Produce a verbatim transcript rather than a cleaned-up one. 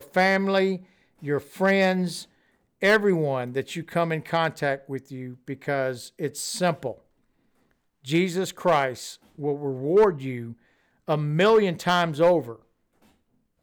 family, your friends, everyone that you come in contact with you, because it's simple. Jesus Christ will reward you a million times over